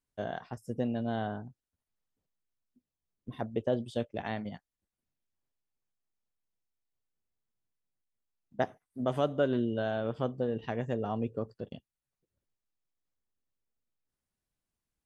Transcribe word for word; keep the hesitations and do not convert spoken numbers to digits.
حسيت ان انا ما حبيتهاش بشكل عام يعني. ب- بفضل ال... بفضل الحاجات العميقة اكتر يعني.